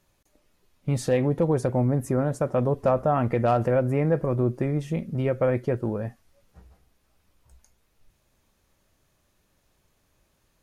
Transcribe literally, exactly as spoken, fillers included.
In seguito questa convenzione è stata adottata anche da altre aziende produttrici di apparecchiature.